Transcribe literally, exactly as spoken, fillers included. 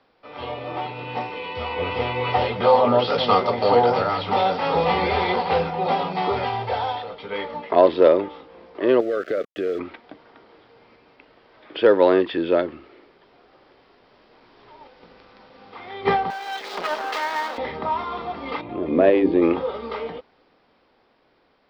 That's not the point of their osmosis. Also, it'll work up to several inches. I've amazing.